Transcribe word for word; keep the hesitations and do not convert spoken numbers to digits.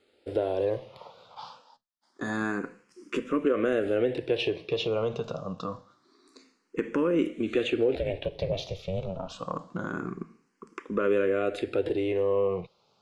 dare, eh, che proprio a me veramente piace, piace veramente tanto. E poi mi piace molto che tutte queste film, non so, eh, Bravi ragazzi, Il Padrino,